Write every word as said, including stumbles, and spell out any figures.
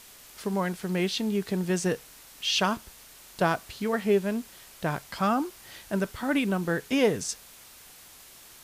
For more information, you can visit shop dot pure haven dot com, and the party number is